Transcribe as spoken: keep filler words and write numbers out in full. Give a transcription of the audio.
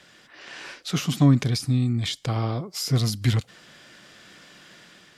Всъщност много интересни неща се разбират.